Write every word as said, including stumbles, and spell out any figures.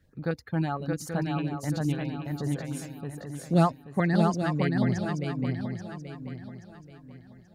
Go to Cornell and study engineering, engineering, physics. Well, Cornell is my main